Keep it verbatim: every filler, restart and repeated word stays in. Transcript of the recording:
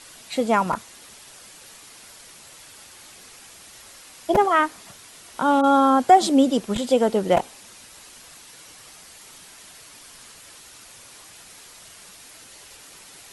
是这样吗？真的吗？啊、呃但是谜底不是这个，对不对？